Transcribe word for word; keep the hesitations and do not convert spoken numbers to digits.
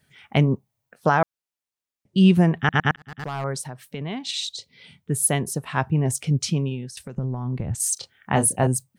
And flowers, even as flowers have finished, the sense of happiness continues for the longest as, as